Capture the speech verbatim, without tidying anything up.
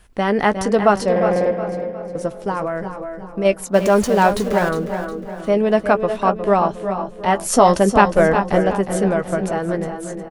Then add to the butter of flour. Mix but don't allow to brown. Thin with a cup of hot broth. Add salt and pepper and let it simmer for ten minutes.